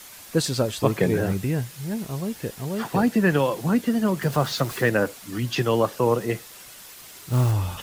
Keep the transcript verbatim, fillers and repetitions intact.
This is actually Fucking a great yeah. idea. Yeah, I like it. I like why it. Why do they not? Why do they not give us some kind of regional authority? Oh,